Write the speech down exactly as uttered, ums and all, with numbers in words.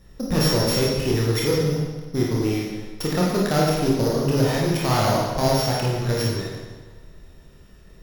Epistle of Saint Peter was written, we believe, to comfort God's people under the heavy trial of Paul's second imprisonment.